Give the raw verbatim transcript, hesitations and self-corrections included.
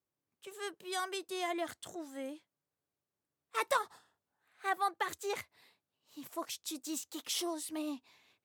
Tu veux bien m'aider à les retrouver? Attends, avant de partir, il faut que je te dise quelque chose, mais